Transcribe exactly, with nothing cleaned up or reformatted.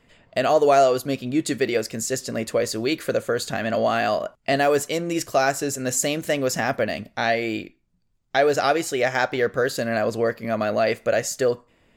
And all the while I was making YouTube videos consistently twice a week for the first time in a while. And I was in these classes and the same thing was happening. I I was obviously a happier person and I was working on my life, but I still